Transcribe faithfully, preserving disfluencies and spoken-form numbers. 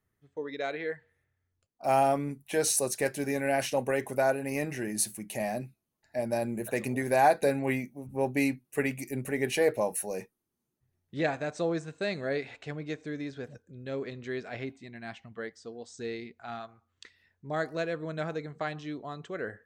before we get out of here? Um, just let's get through the international break without any injuries if we can. And then if they can do that, then we will be pretty in pretty good shape, hopefully. Yeah, that's always the thing, right? Can we get through these with no injuries? I hate the international break, so we'll see. Um, Mark, let everyone know how they can find you on Twitter.